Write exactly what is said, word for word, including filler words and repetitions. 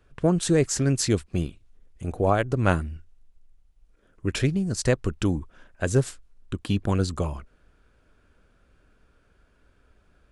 "What wants your excellency of me?" inquired the man, retreating a step or two as if to keep on his guard.